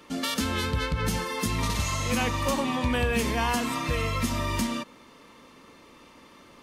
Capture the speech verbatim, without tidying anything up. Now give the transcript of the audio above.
Mira cómo me dejaste.